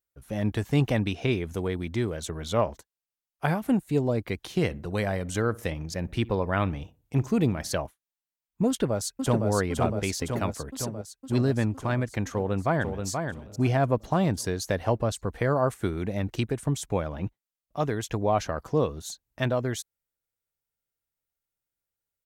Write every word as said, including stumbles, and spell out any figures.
and to think and behave the way we do as a result. I often feel like a kid the way I observe things and people around me, including myself. Most of us don't worry about basic comforts. We live in climate-controlled environments. We have appliances that help us prepare our food and keep it from spoiling, others to wash our clothes, and others